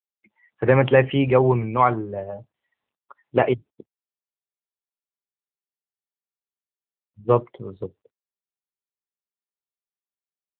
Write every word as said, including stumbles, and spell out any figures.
فدايما تلاقي فيه جو من نوع ال لا بالظبط بالظبط